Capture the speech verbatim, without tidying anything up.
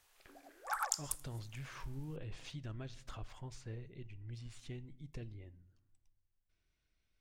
Hortense Dufour est fille d'un magistrat français et d'une musicienne italienne.